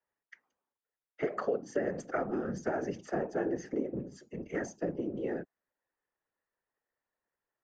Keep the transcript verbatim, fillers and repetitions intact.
Eckroodt selbst aber sah sich Zeit seines Lebens in erster Linie